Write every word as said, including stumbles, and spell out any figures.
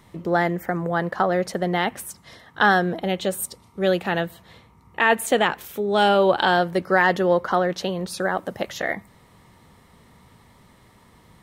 blend from one color to the next. Um, and it just really kind of adds to that flow of the gradual color change throughout the picture.